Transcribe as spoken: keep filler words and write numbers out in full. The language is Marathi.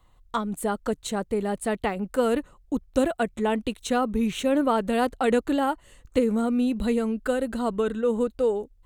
आमचा कच्च्या तेलाचा टँकर उत्तर अटलांटिकच्या भीषण वादळात अडकला तेव्हा मी भयंकर घाबरलो होतो.